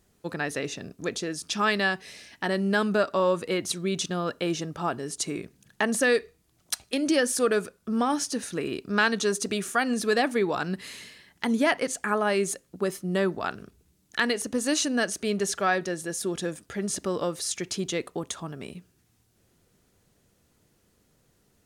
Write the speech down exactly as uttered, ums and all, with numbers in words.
organization, which is China and a number of its regional Asian partners too. And so India sort of masterfully manages to be friends with everyone, and yet it's allies with no one. And it's a position that's been described as the sort of principle of strategic autonomy.